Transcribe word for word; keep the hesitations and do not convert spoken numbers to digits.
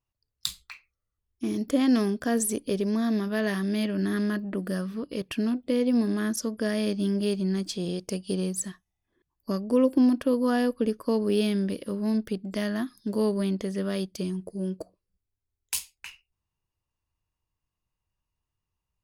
Ente eno nkazi erimu amabala ameeru n'amaddugavu etunudde eri mu maaso gaayo eringa erina kye yeetegereza. Waggulu ku mutwe gwayo kuliko obuyembe obumpi ddala ng'obw'ente ze bayita enkunku.